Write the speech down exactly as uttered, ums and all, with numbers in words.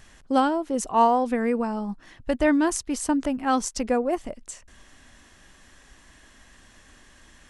Love is all very well, but there must be something else to go with it.